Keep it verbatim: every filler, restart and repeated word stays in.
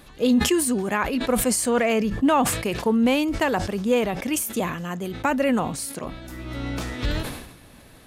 E in chiusura il professor Erich Knopf che commenta la preghiera cristiana del Padre Nostro.